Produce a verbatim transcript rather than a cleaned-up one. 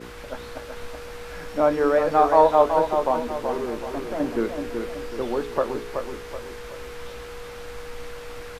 No, you're right. No, I'll, I'll touch upon it. Sometimes the, the worst part was part was part was.